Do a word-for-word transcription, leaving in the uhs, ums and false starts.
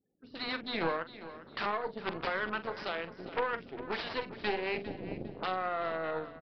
University of New York College of Environmental Science and Forestry, which is a big, uh,